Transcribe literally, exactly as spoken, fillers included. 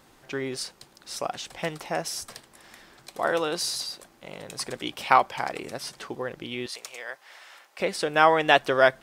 directories slash pentest wireless, and it's going to be cow patty. That's the tool we're going to be using here. Okay, so now we're in that directory.